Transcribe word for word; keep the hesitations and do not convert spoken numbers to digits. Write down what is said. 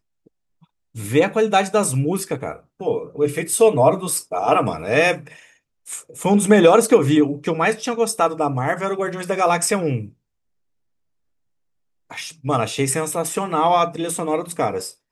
Vê a qualidade das músicas, cara. Pô, o efeito sonoro dos caras, mano, é. Foi um dos melhores que eu vi. O que eu mais tinha gostado da Marvel era o Guardiões da Galáxia um. Ach- Mano, achei sensacional a trilha sonora dos caras.